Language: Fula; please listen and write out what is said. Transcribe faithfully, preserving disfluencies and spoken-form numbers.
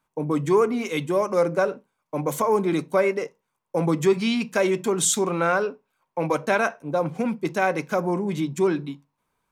ombo jooɗi e jooɗorgal, ombo fawodiri koyɗe, ombo jogii kayitol surnal, ombo tara ngam humpitaade kabaruuji julɗi.